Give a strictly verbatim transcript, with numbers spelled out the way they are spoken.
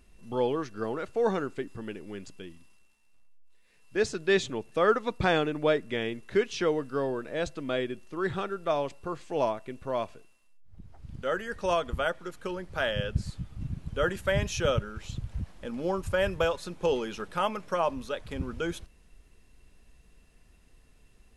broilers grown at four hundred feet per minute wind speed. This additional third of a pound in weight gain could show a grower an estimated three hundred dollars per flock in profit. Dirty or clogged evaporative cooling pads, dirty fan shutters, and worn fan belts and pulleys are common problems that can reduce